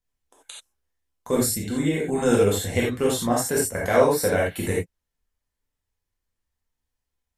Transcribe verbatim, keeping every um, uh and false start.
Constituye uno de los ejemplos más destacados de la arquitectura